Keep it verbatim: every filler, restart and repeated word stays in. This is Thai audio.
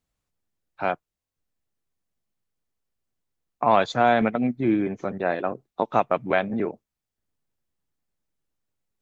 ครับอ๋อใช่มันต้องยืนส่วนใหญ่แล้วเขาขับแบบแว้นอยู่